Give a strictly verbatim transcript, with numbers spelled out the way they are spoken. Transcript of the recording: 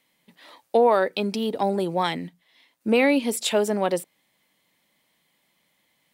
or indeed only one. Mary has chosen what is